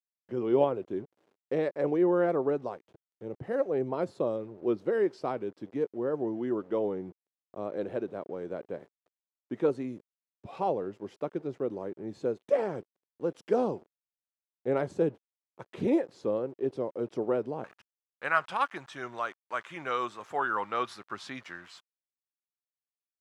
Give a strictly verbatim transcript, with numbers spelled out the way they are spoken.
because we wanted to. And, and we were at a red light. And apparently my son was very excited to get wherever we were going uh, and headed that way that day. Because he hollers, we're stuck at this red light, and he says, Dad, let's go. And I said, I can't, son. It's a it's a red light. And I'm talking to him like like he knows, a four-year-old knows the procedures.